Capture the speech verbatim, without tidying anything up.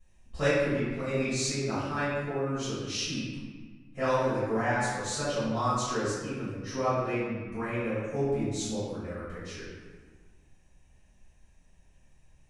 Play could be plainly seen the hind quarters of the sheep, held in the grasp of such a monster as even the drug-laden brain of an opium smoker never pictured.